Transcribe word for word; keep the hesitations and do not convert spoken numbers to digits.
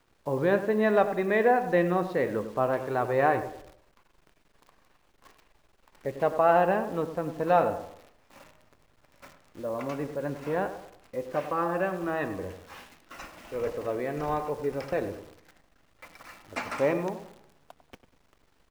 Os voy a enseñar la primera de no celos, para que la veáis. Esta pájara no está encelada. La vamos a diferenciar. Esta pájara es una hembra, pero que todavía no ha cogido celos. La cogemos.